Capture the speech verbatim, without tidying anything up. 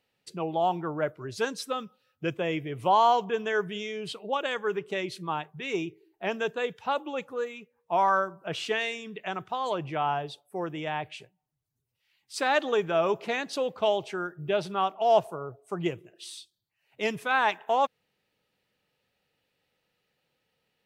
no longer represents them, that they've evolved in their views, whatever the case might be, and that they publicly are ashamed and apologize for the action. Sadly, though, cancel culture does not offer forgiveness. In fact, often